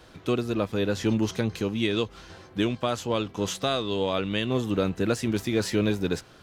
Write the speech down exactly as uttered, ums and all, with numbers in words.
Sectores de la federación buscan que Oviedo dé un paso al costado, al menos durante las investigaciones del